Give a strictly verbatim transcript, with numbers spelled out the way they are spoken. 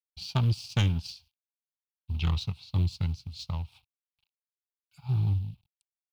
some sense, Joseph, some sense of self. Um,